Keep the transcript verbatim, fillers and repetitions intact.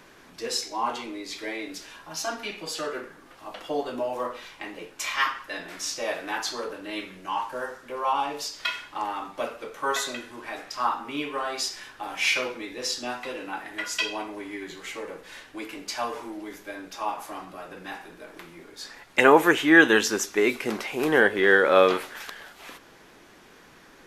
dislodging these grains. Uh, some people sort of uh, pull them over and they tap them instead, and that's where the name knocker derives. Um, but the person who had taught me rice uh, showed me this method, and, I, and it's the one we use. We're sort of, we can tell who we've been taught from by the method that we use. And over here, there's this big container here of